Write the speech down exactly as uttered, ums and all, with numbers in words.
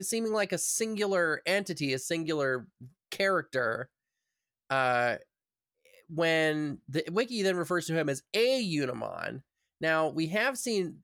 seeming like a singular entity, a singular character, uh, when the wiki then refers to him as a Unimon. Now, we have seen